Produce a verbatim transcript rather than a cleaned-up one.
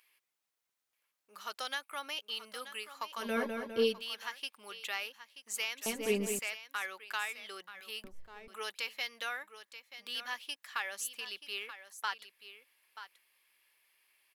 ঘটনাক্ৰমে ইণ্ডো-গ্ৰীকসকলৰ এই দ্বিভাষিক মুদ্ৰাই James Prinsep আৰু কাৰ্ল লুডভিগ গ্ৰোটেফেণ্ডৰ দ্বিভাষিক খাৰষ্ঠী লিপিৰ পাঠ